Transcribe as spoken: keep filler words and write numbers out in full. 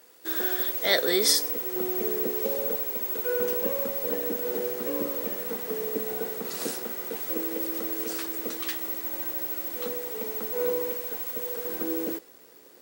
At least.